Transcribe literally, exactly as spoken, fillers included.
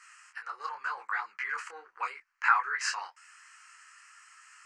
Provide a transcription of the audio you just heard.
and the little mill ground beautiful white powdery salt.